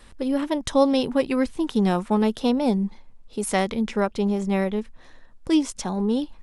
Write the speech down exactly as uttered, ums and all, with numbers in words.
"But you haven't told me what you were thinking of when I came in," he said, interrupting his narrative. "Please tell me."